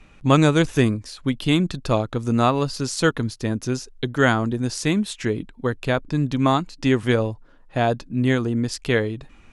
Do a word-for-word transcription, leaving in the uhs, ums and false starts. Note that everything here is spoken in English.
Among other things, we came to talk of the Nautilus's circumstances aground in the same strait where Captain Dumont d'Urville had nearly miscarried.